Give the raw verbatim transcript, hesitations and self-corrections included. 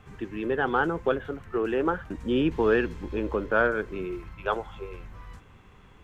de primera mano cuáles son los problemas y poder encontrar, eh, digamos, eh,